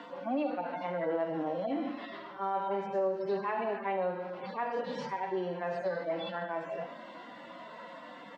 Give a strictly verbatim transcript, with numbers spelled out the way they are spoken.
hanging about ten or eleven million. Um, and so to having kind of, have such a savvy investor, benchmark us